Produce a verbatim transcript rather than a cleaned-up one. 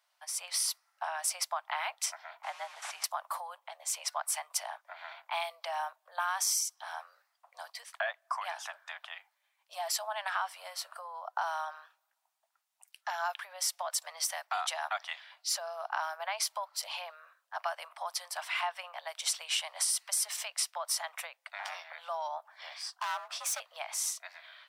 a Safe uh, SafeSpot Act, mm-hmm. and then the SafeSpot Code and the SafeSpot Center. Mm-hmm. And um, last, um, no, two th- Act, Code, yeah. and Center, okay. Yeah, so one and a half years ago, um, our previous sports minister, Bija. Uh, okay. So uh, when I spoke to him about the importance of having a legislation, a specific sports-centric mm-hmm. law, yes. um, he said yes. Mm-hmm.